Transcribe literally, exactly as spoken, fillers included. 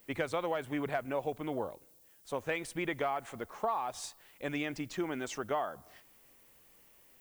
because otherwise we would have no hope in the world. So thanks be to God for the cross and the empty tomb in this regard.